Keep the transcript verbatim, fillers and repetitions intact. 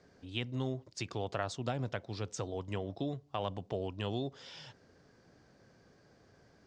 jednu cyklotrasu, dajme takú, že celodňovku alebo poldňovú,